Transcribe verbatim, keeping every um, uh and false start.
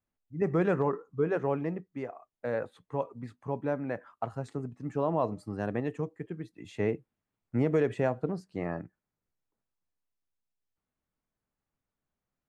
Bir de böyle rol, böyle rollenip bir e, pro- bir problemle arkadaşlığınızı bitirmiş olamaz mısınız? Yani bence çok kötü bir şey. Niye böyle bir şey yaptınız ki yani?